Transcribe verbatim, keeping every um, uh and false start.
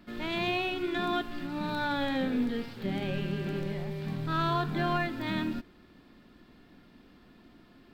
Ain't no time to stay outdoors and